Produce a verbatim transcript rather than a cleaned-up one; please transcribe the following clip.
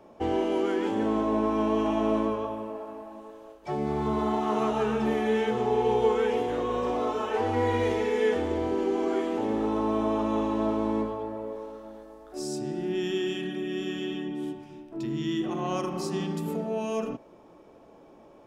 Selig, die arm sind vor